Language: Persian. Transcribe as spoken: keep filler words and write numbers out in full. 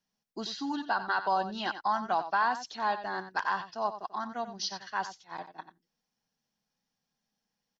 اصول و مبانی آن را وضع کردند و اهداف آن را مشخص کردند.